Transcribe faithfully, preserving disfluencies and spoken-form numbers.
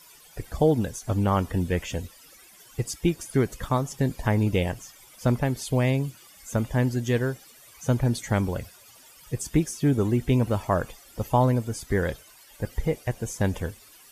the coldness of non-conviction. It speaks through its constant tiny dance, sometimes swaying, sometimes a jitter, sometimes trembling. It speaks through the leaping of the heart, the falling of the spirit, the pit at the center,